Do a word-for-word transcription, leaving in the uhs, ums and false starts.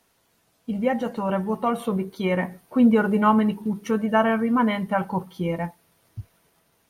Il viaggiatore vuotò il suo bicchiere, quindi ordinò a Menicuccio di dare il rimanente al cocchiere.